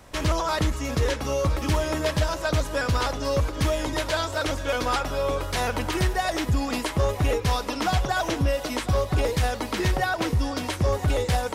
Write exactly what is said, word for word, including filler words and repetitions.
You know how the thing they go. The way you dey dance, I go spend my dough. The way you dey dance, I go spend my dough. Everything that you do is okay. All the love that we make is okay. Everything that we do is okay. Every